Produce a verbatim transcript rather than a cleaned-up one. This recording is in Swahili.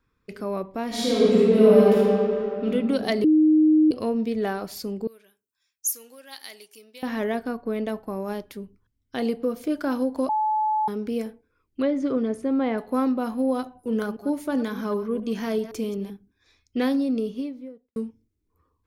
Ikawapashe ujumbe wake. Mdudu aliombi ombi la sungura. Sungura alikimbia haraka kwenda kwa watu. Alipofika huko aliambia, mwezi unasema ya kwamba huwa unakufa na haurudi hai tena. Nanyi ni hivyo tu.